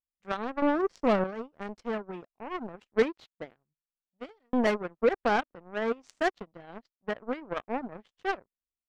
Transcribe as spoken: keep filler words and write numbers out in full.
drive along slowly until we almost reached them. Then they would whip up and raise such a dust that we were almost choked.